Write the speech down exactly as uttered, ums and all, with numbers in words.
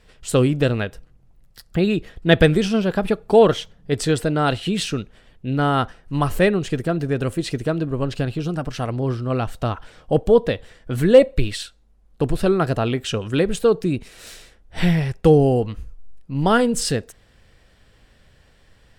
στο ίντερνετ ή να επενδύσουν σε κάποιο course έτσι ώστε να αρχίσουν να μαθαίνουν σχετικά με τη διατροφή, σχετικά με την προπόνηση και να αρχίσουν να τα προσαρμόζουν όλα αυτά. Οπότε βλέπεις το που θέλω να καταλήξω. Βλέπεις το ότι ε, το mindset